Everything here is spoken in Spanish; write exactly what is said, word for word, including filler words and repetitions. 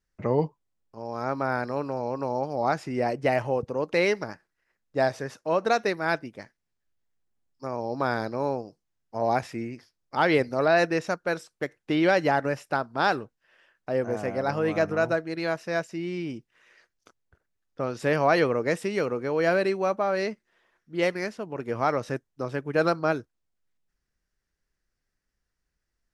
Claro. No, ah, mano, no, no, joda, sí, ya, ya es otro tema. Ya esa es otra temática. No, mano, o así. Ah, viéndola desde esa perspectiva ya no es tan malo. Ah, yo pensé que la Claro, judicatura mano. también iba a ser así. Entonces, joa, yo creo que sí, yo creo que voy a averiguar para ver bien eso, porque, joa, no se, no se escucha tan mal.